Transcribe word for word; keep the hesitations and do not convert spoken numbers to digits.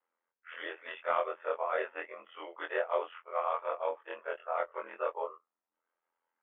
Schließlich gab es Verweise im Zuge der Aussprache auf den Vertrag von Lissabon.